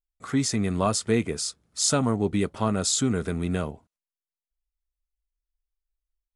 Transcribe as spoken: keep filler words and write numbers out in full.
Increasing in Las Vegas, summer will be upon us sooner than we know.